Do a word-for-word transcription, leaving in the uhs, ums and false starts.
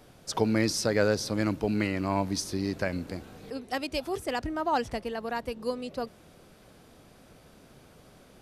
Scommessa che adesso viene un po' meno, visti i tempi. Avete forse la prima volta che lavorate gomito a